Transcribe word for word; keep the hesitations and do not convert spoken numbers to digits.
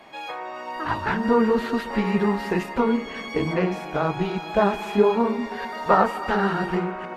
Ahogando los suspiros estoy en esta habitación. Basta de